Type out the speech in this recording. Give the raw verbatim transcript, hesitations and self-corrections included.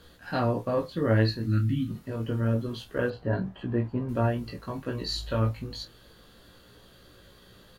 How authorized will be Eldorado's president to begin buying the company's stock in